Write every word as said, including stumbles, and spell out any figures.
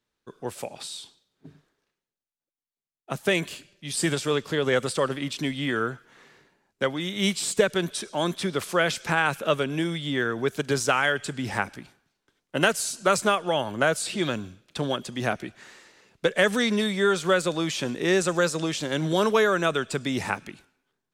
or false. I think you see this really clearly at the start of each new year, that we each step into, onto the fresh path of a new year with the desire to be happy. And that's that's not wrong. That's human to want to be happy. But every New Year's resolution is a resolution in one way or another to be happy.